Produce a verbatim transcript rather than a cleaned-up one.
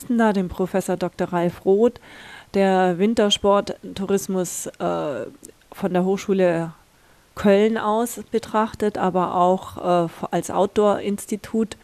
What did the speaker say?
Da den Professor Doktor Ralf Roth, der Wintersporttourismus äh, von der Hochschule Köln aus betrachtet, aber auch äh, als Outdoor-Institut